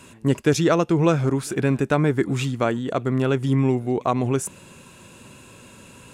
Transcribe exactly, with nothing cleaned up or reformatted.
Někteří ale tuhle hru s identitami využívají, aby měli výmluvu a mohli